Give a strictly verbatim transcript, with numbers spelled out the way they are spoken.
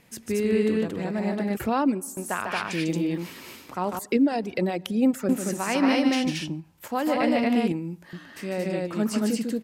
Bild oder permanente Performance dastehen, braucht es immer die Energien von zwei Menschen, volle Energien für die Konstitution